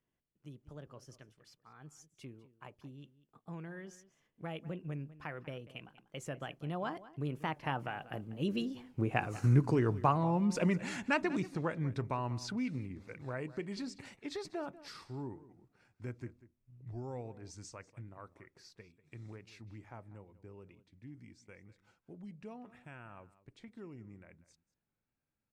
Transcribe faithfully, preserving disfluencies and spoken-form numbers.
the political system's response to I P owners, right? When when Pirate Bay came up, they said, like, you know what? We in fact have a, a navy. We have nuclear bombs. I mean, not that we threatened to bomb Sweden even, right? But it's just it's just not true that the world is this like anarchic state in which we have no ability to do these things. What we don't have, particularly in the United States,